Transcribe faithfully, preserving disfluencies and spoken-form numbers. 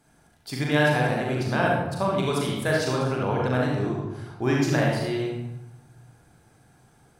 지금이야 잘 다니고 있지만 처음 이곳에 입사 지원서를 넣을 때만 해도 옳지 말지